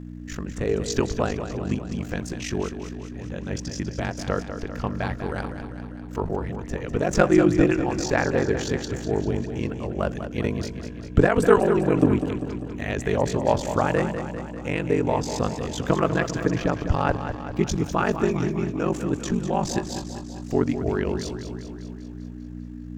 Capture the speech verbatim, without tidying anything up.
Mateo still playing elite defense at short, and uh, nice to see the bats start to come back around for Jorge Mateo. But that's how the O's did it on Saturday, their six to four win in eleven innings. But that was their only win of the weekend, as they also lost Friday and they lost Sunday. So coming up next to finish out the pod, get you the five things you need to know for the two losses for the Orioles.